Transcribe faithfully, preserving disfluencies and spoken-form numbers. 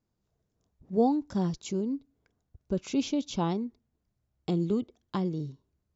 Wong Kah Chun Patricia Chan and Lut Ali